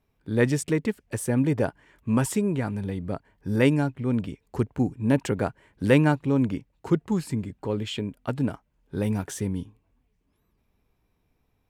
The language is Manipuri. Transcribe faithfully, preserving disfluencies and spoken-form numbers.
ꯂꯦꯖꯤꯁꯂꯦꯇꯤꯚ ꯑꯦꯁꯦꯝꯕ꯭ꯂꯤꯗ ꯃꯁꯤꯡ ꯌꯥꯝꯅ ꯂꯩꯕ ꯂꯩꯉꯥꯛꯂꯣꯟꯒꯤ ꯈꯨꯠꯄꯨ ꯅꯠꯇ꯭ꯔꯒ ꯂꯩꯉꯥꯛꯂꯣꯟꯒꯤ ꯈꯨꯠꯄꯨꯁꯤꯡꯒꯤ ꯀꯣꯑꯣꯂꯤꯁꯟ ꯑꯗꯨꯅ ꯂꯩꯉꯥꯛ ꯁꯦꯝꯏ꯫